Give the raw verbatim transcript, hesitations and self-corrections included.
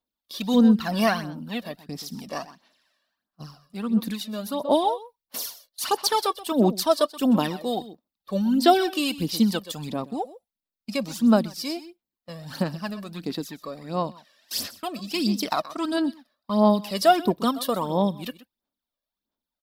기본 방향을 발표했습니다. 아, 여러분 들으시면서 어? 사 차 접종, 오 차 접종 말고 동절기 백신 접종이라고? 이게 무슨 말이지? 네, 하는 분들 계셨을 거예요. 그럼 이게 이제 앞으로는 어, 계절 독감처럼 이렇게